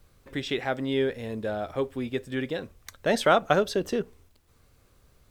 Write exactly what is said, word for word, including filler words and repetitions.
Appreciate having you, and uh, hope we get to do it again. Thanks, Rob. I hope so too.